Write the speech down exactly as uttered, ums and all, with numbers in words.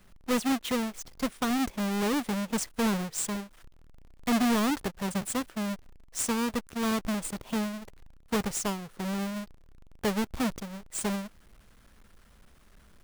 was rejoiced to find him loathing his former self, and beyond the present suffering saw the gladness at hand for the sorrowful man, the repenting sinner.